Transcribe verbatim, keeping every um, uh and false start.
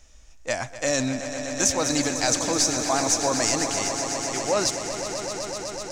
Yeah, and this wasn't even as close as the final score may indicate. It was